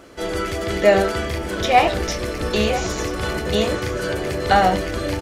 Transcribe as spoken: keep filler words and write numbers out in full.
The cat is in a